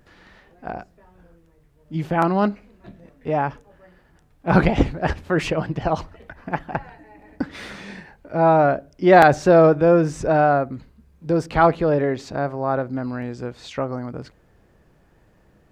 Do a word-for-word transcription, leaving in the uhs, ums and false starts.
Uh, you found one? Yeah. Okay, for show and tell. uh, yeah, so those um, those calculators, I have a lot of memories of struggling with those.